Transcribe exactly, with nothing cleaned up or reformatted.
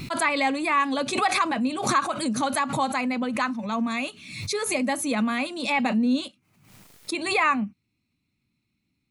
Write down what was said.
พอใจแล้วหรือยังเราคิดว่าทำแบบนี้ลูกค้าคนอื่นเขาจะพอใจในบริการของเราไหมชื่อเสียงจะเสียไหมมีแอร์แบบนี้คิดหรือยัง